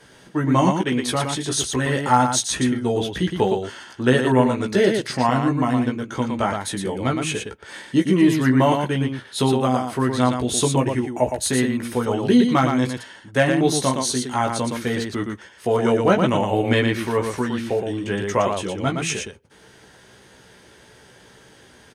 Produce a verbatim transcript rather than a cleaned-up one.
remarketing to actually display ads to those people later on in the day to try and remind them to come back to your membership. You can use remarketing so that, for example, somebody who opts in for your lead magnet then will start to see ads on Facebook for your webinar, or maybe for a free fourteen day trial to your membership.